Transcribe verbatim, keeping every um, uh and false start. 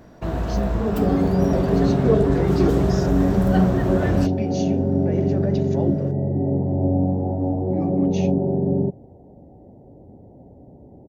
A gente pediu pra ele jogar de volta.